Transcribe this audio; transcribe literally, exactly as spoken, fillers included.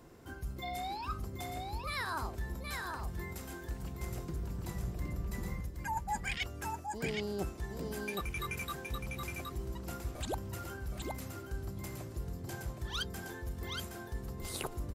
No! No! Mm, mm.